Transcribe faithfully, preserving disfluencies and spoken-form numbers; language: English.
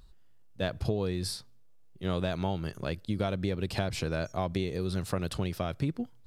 that poise, you know, that moment. Like, you got to be able to capture that, albeit it was in front of twenty-five people.